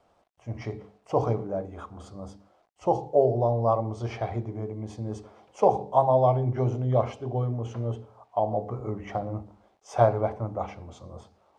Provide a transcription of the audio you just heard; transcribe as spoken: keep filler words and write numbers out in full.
Çünki çox evlər yıxmısınız, çox oğlanlarımızı şəhid vermişsiniz, çox anaların gözünü yaşlı qoymuşsunuz, amma bu ölkənin sərvətini daşımısınız.